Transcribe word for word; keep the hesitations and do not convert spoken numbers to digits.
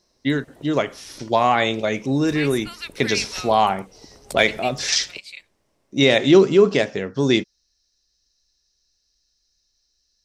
You're you're like flying, like literally can just fly. Like um, yeah, you'll you'll get there, believe me.